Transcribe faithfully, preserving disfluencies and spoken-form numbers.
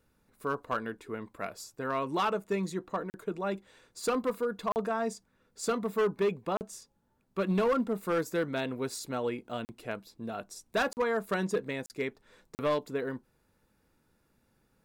for a partner to impress. There are a lot of things your partner could like. Some prefer tall guys, some prefer big butts, but no one prefers their men with smelly, unkempt nuts. That's why our friends at Manscaped developed their